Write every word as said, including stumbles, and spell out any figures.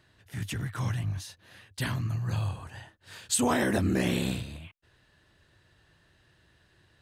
Future recordings down the road. Swear to me.